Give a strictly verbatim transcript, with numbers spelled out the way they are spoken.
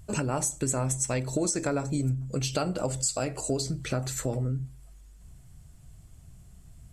Der Palast besaß zwei große Galerien und stand auf zwei großen Plattformen.